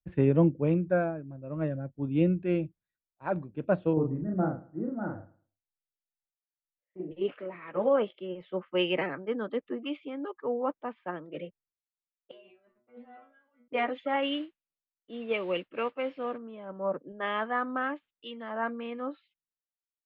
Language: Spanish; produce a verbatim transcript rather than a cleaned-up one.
Se dieron cuenta, mandaron a llamar pudiente, algo, ¿qué pasó? Dime más, dime más. Sí, claro, es que eso fue grande, no te estoy diciendo que hubo hasta sangre. Ellos empezaron a golpearse ahí y llegó el profesor, mi amor, nada más y nada menos